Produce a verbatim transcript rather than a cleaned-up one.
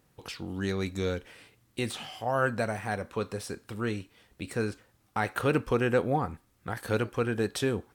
looks really good. It's hard that I had to put this at three because I could have put it at one. I could have put it at two.